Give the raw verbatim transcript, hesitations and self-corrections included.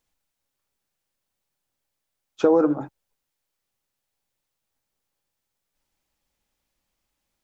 شاورما.